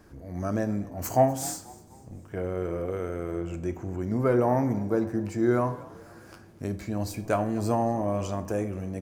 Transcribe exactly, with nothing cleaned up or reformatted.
On m'amène en France, donc euh, je découvre une nouvelle langue, une nouvelle culture. Et puis ensuite, à onze ans, j'intègre une